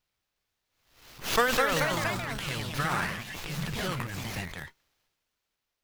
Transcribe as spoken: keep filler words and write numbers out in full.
Further along Hill Drive is the Pilgrim Center.